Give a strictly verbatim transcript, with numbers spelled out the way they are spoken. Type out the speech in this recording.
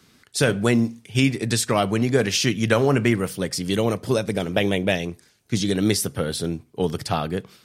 So when he described when you go to shoot, you don't want to be reflexive. You don't want to pull out the gun and bang, bang, bang because you're going to miss the person or the target.